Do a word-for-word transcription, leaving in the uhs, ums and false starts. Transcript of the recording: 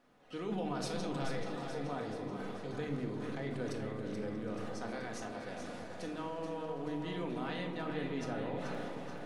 သူတို့ပုံမှာဆွဲဆောင်ထားတဲ့ပုံမှန်တွေရုပ်သိမ်းမျိုးအဲ့ဒီအတွက်ကျွန်တော်တို့ရွယ်ပြီးတော့စာကကစာကပြကျွန်တော်ဝင်ပြီးတော့ငါးရက်မြောက်တဲ့နေ့ကျတော့